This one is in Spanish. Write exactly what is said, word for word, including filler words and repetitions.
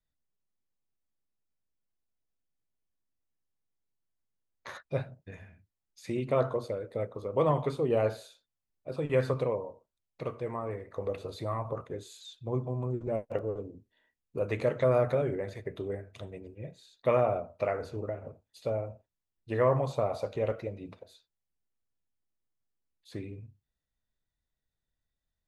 Sí, cada cosa, eh, cada cosa. Bueno, aunque eso ya es, eso ya es otro, otro tema de conversación porque es muy, muy, muy largo el platicar cada, cada vivencia que tuve en mi niñez, cada travesura, ¿no? O sea, llegábamos a saquear tienditas, sí.